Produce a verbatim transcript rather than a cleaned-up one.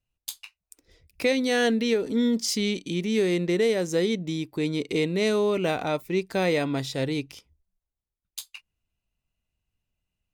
Kenya ndiyo nchi iliyoendelea zaidi kwenye eneo la Afrika ya Mashariki.